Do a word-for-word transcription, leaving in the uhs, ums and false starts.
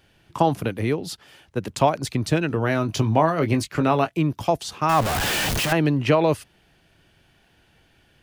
Confident Heels that the Titans can turn it around tomorrow against Cronulla in Coffs Harbour. Jamin Jolliffe